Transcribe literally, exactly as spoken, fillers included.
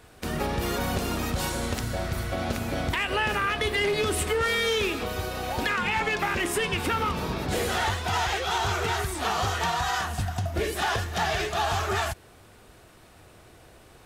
Atlanta, I need to hear you scream. Now everybody sing it, come on. He's a favorite. He's a favorite.